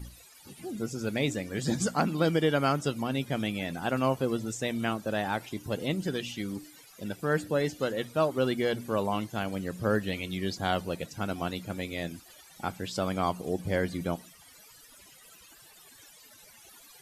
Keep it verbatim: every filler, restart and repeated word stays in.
This is amazing. There's just unlimited amounts of money coming in. I don't know if it was the same amount that I actually put into the shoe in the first place, but it felt really good for a long time when you're purging and you just have like a ton of money coming in after selling off old pairs you don't